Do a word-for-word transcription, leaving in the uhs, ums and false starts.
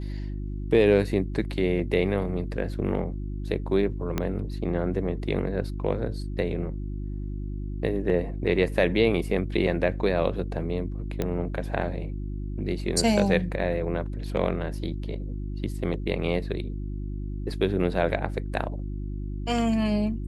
Pero siento que de ahí no, mientras uno se cuide por lo menos, si no ande metido en esas cosas, de ahí uno eh, de- debería estar bien y siempre y andar cuidadoso también, porque uno nunca sabe de si uno Sí, está cerca de una persona, así que si se metía en eso y después uno salga afectado. ujú.